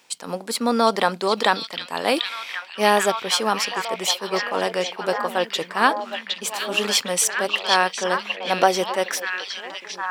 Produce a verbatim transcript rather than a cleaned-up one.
To mógł być monodram, duodram i tak dalej. Ja zaprosiłam sobie wtedy swojego kolegę Kubę Kowalczyka i stworzyliśmy spektakl na bazie tekstu